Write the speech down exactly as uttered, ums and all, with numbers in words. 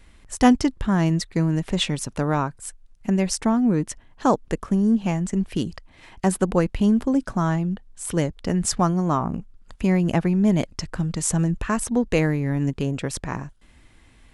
Stunted pines grew in the fissures of the rocks, and their strong roots helped the clinging hands and feet as the boy painfully climbed, slipped, and swung along, fearing every minute to come to some impassable barrier in the dangerous path.